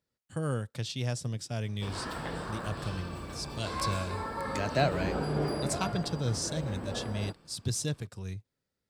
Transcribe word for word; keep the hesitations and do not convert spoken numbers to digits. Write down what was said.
her because she has some exciting news in the upcoming months. But uh, got that right. Let's hop into the segment that she made specifically